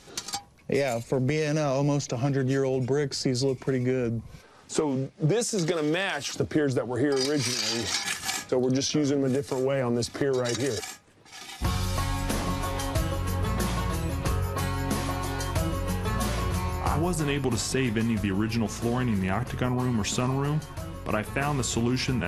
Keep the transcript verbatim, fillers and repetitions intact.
Yeah, for being uh, almost one hundred year old bricks, these look pretty good. So this is going to match the piers that were here originally. So we're just using them a different way on this pier right here. I wasn't able to save any of the original flooring in the octagon room or sunroom, but I found the solution that